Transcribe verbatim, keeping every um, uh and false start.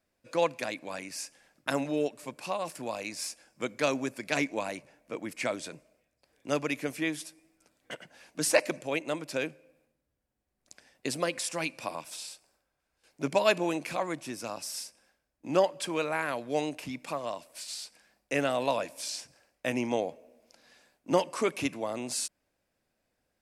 God gateways and walk the pathways that go with the gateway that we've chosen. Nobody confused? The second point, number two, is make straight paths. The Bible encourages us not to allow wonky paths in our lives anymore. Not crooked ones,